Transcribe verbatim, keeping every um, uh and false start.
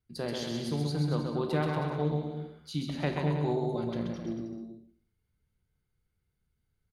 在史密松森的国家航空暨太空博物馆展出。